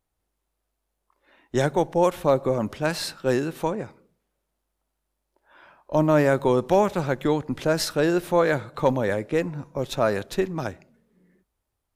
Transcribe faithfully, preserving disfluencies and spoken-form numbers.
Jeg går bort for at gøre en plads rede for jer. Og når jeg er gået bort og har gjort en plads rede for jer, kommer jeg igen og tager jer til mig,